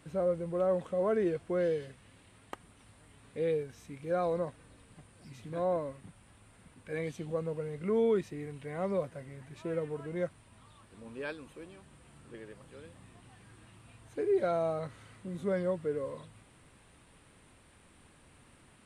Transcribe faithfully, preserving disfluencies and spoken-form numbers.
Empezar la temporada con Jaguares y después es si queda o no. Y si no, tenés que seguir jugando con el club y seguir entrenando hasta que te llegue la oportunidad. ¿El mundial, un sueño de que te mayores? Sería un sueño, pero